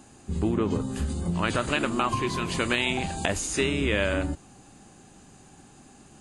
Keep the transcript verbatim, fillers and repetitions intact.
bout de route. On est en train de marcher sur un chemin assez... Euh,